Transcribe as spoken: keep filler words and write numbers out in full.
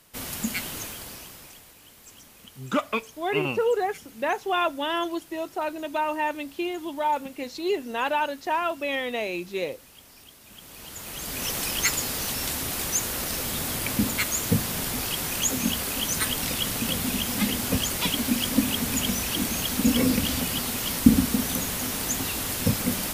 forty-two, that's that's why Juan was still talking about having kids with Robin, because she is not out of childbearing age yet.